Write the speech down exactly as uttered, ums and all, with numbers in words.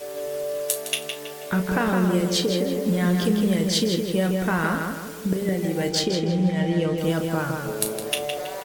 Apa miache nyaki miache kiapa bila libache nyari yo kiapa